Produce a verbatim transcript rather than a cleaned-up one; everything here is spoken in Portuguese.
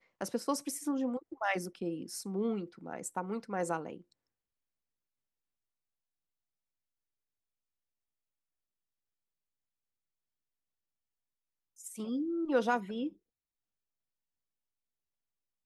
As pessoas precisam de muito mais do que isso, muito mais, tá muito mais além. Sim, eu já vi.